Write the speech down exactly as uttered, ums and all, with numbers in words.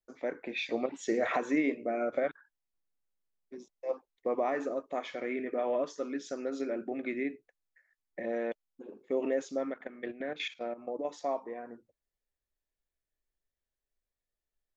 فركش رومانسي حزين بقى، فاهم؟ بالظبط، ببقى عايز اقطع شراييني بقى. هو اصلا لسه منزل البوم جديد، آه، في اغنيه اسمها ما كملناش، فالموضوع صعب يعني.